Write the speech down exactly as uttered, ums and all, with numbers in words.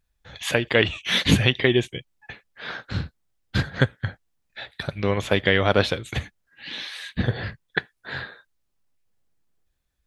再会、再会ですね。感動の再会を果たしたんですね。